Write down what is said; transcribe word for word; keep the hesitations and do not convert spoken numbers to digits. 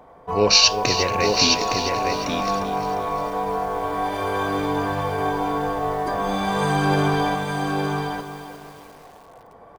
Bosque derretido, derretido.